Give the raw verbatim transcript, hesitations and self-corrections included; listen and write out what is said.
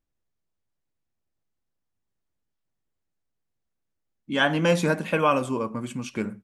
يعني ماشي، هات الحلو على ذوقك، مفيش مشكلة.